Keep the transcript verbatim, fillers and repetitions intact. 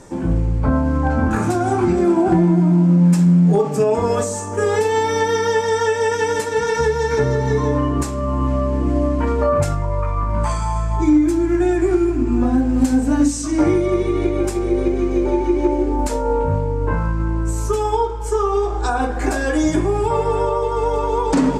落として揺れる眼差しそっと明かりを